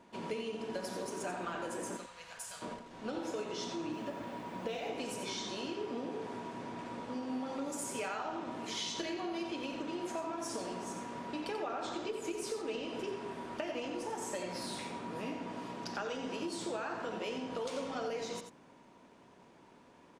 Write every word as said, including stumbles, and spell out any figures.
dentro das Forças Armadas essa documentação não foi distribuída. Deve existir um, um manancial extremamente rico de informações e que eu acho que dificilmente teremos acesso, né? Além disso, há também toda uma legislação